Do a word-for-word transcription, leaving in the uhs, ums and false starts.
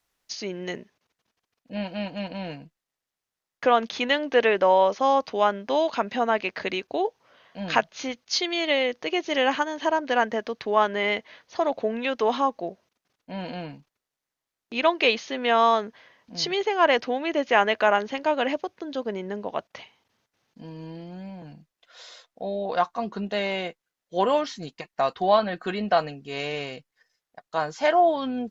수 있는 응, 응, 응, 응. 그런 기능들을 넣어서 도안도 간편하게 그리고 응. 같이 취미를 뜨개질을 하는 사람들한테도 도안을 서로 공유도 하고 응, 응. 이런 게 있으면 응. 취미생활에 도움이 되지 않을까라는 생각을 해봤던 적은 있는 것 같아. 음. 어, 약간 근데 어려울 순 있겠다. 도안을 그린다는 게 약간 새로운